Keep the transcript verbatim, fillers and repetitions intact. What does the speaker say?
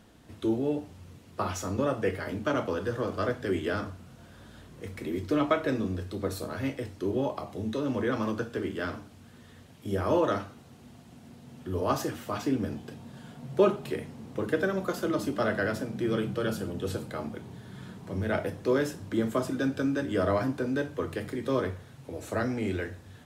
estuvo pasando las de Caín para poder derrotar a este villano. Escribiste una parte en donde tu personaje estuvo a punto de morir a manos de este villano. Y ahora lo haces fácilmente. ¿Por qué? ¿Por qué tenemos que hacerlo así para que haga sentido la historia según Joseph Campbell? Pues mira, esto es bien fácil de entender y ahora vas a entender por qué escritores como Frank Miller,